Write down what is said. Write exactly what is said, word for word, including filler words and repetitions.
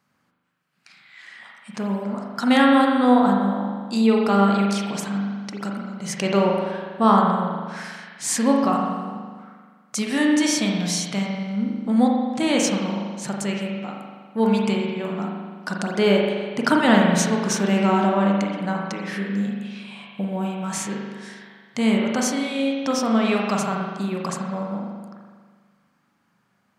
えっと、カメラマンのあの飯岡由紀子さんという方なんですけどはあのすごくあの自分自身の視点を持ってその撮影現場を見ているような方で、でカメラにもすごくそれが現れているなというふうに思います。で私とその飯岡さん飯岡さんの